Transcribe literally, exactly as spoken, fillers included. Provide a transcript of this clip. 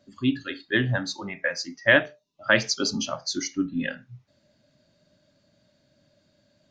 Friedrich-Wilhelms-Universität Rechtswissenschaft zu studieren.